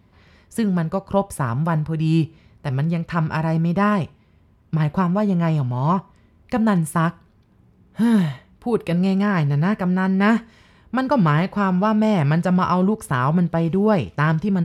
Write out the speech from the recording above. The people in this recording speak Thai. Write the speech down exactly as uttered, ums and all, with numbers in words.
ซึ่งมันก็ครบสามวันพอดีแต่มันยังทำอะไรไม่ได้หมายความว่ายังไงอ่ะหมอกำนันซักเฮ้ยพูดกันง่ายๆนะนะกำนันนะมันก็หมายความว่าแม่มันจะมาเอาลูกสาวมันไปด้วยตามที่มัน